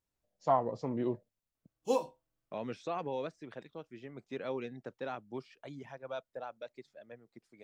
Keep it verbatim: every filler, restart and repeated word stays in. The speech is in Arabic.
صعب اصلا بيقول. هو هو مش صعب، هو بس بيخليك تقعد في الجيم كتير قوي، لان انت بتلعب بوش اي حاجه بقى، بتلعب بقى كتف امامي وكتف